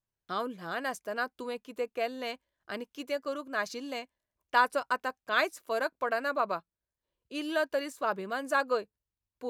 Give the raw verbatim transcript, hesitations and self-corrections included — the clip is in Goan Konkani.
हांव ल्हान आसतना तुवें कितें केल्लें आनी कितें करूंक नाशिल्लें ताचो आतां कांयच फरक पडना बाबा. इल्लो तरी स्वाभिमान जागय. पूत